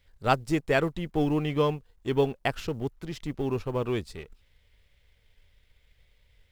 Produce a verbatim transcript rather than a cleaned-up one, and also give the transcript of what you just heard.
রাজ্যে তেরোটি পৌর নিগম এবং একশো বত্রিশটি পৌরসভা রয়েছে।